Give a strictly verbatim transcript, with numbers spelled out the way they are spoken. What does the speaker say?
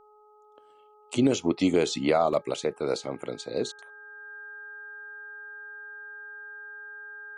Quines botigues hi ha a la placeta de Sant Francesc?